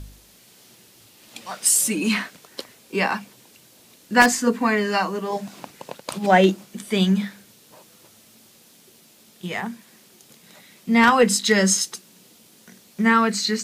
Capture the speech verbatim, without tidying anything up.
Let's see. Yeah. That's the point of that little light thing. Yeah. Now it's just, now it's just